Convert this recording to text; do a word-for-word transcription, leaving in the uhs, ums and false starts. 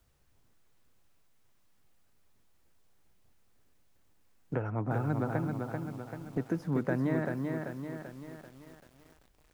Udah lama banget bahkan bahkan bahkan itu sebutannya sebutannya